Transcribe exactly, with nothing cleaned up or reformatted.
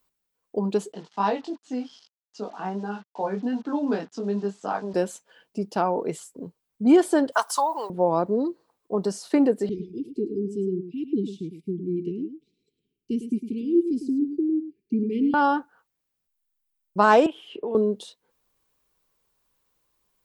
Und es entfaltet sich zu einer goldenen Blume, zumindest sagen das die Taoisten. Wir sind erzogen worden, und es findet sich auch oft in unseren Partnerschaften wieder, dass die Frauen versuchen, die Männer weich und